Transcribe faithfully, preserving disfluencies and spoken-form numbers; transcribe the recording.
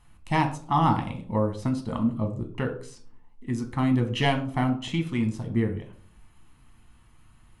Cat's eye, or sunstone of the Turks, is a kind of gem found chiefly in Siberia.